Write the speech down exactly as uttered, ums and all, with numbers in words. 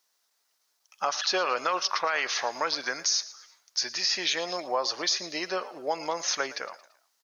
After an outcry from residents, the decision was rescinded one month later.